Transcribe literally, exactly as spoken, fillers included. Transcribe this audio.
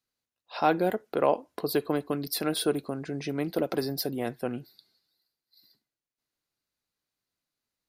Hagar, però, pose come condizione al suo ricongiungimento la presenza di Anthony.